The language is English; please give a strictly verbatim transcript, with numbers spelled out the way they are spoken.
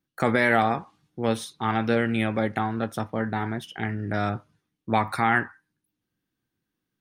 Kavera was another nearby town that suffered damage, and uh, Wakhan